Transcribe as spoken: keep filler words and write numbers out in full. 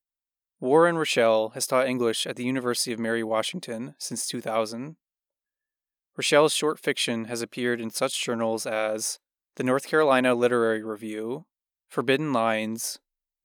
Warren Rochelle has taught English at the University of Mary Washington since two thousand. Rochelle's short fiction has appeared in such journals as the North Carolina Literary Review, Forbidden Lines,